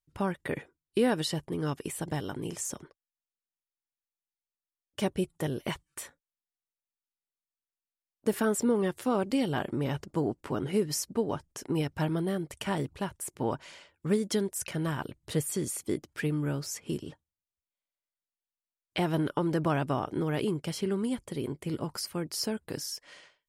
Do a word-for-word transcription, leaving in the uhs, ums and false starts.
Parker i översättning av Isabella Nilsson. Kapitel ett. Det fanns många fördelar med att bo på en husbåt med permanent kajplats på Regents kanal precis vid Primrose Hill. Även om det bara var några ynka kilometer in till Oxford Circus